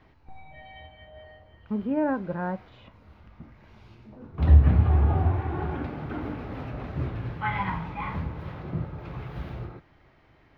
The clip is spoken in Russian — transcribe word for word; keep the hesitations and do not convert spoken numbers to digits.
Гера Грач.